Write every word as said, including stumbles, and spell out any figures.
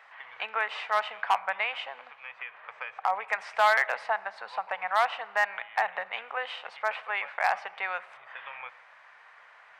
English-Russian combination. Uh, we can start a sentence with something in Russian, then end in English, especially if it has to do with